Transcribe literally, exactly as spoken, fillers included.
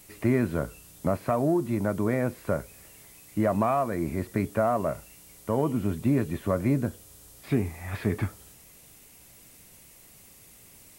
Tristeza, na saúde e na doença, e amá-la e respeitá-la todos os dias de sua vida? Sim, aceito.